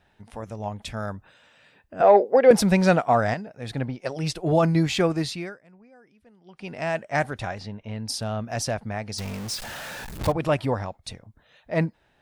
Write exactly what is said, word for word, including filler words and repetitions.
for the long term. Oh, we're doing some things on our end. There's going to be at least one new show this year, and we are even looking at advertising in some S F magazines, but we'd like your help too. And